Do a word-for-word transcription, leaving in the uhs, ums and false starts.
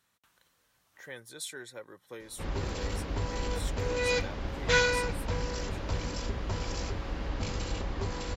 Transistors have replaced relays in many schools and applications of phone management.